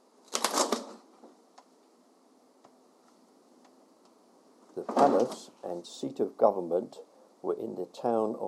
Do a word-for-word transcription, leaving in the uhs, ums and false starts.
The palace and seat of government were in the town of